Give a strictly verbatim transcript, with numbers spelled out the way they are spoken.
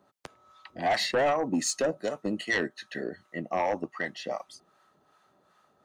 I shall be stuck up in caricature in all the print shops.